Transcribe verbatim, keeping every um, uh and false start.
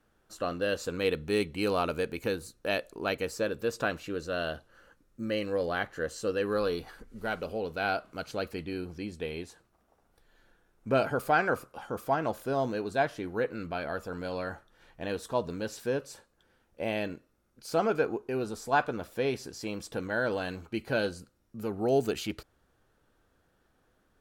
on this and made a big deal out of it because, at like I said, at this time she was a main role actress, so they really grabbed a hold of that, much like they do these days. But her final, her final film, it was actually written by Arthur Miller, and it was called The Misfits, and some of it, it was a slap in the face, it seems, to Marilyn, because the role that she